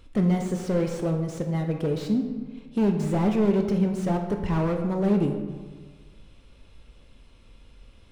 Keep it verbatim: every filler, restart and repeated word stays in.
the necessary slowness of navigation, he exaggerated to himself the power of Milady.